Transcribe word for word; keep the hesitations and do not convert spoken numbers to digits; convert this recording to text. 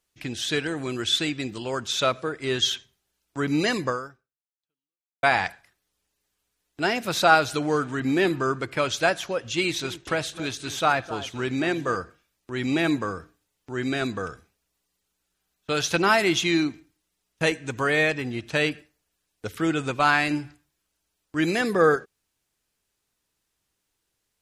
consider when receiving the Lord's Supper is remember back. And I emphasize the word remember because that's what Jesus pressed to his disciples. Remember, remember, remember. So as tonight as you take the bread and you take the fruit of the vine, remember